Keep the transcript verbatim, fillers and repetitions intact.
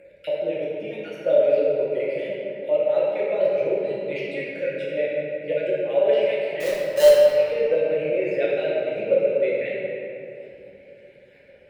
अपने वित्तीय दस्तावेज़ों को देखें और आपके पास जो भी निश्चित खर्च हैं या जो आवश्यक हैं और महीने दर महीने ज़्यादा नहीं बदलते हैं,